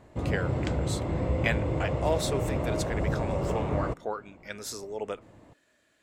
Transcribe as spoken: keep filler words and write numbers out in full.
characters. And I also think that it's going to become a little more important, and this is a little bit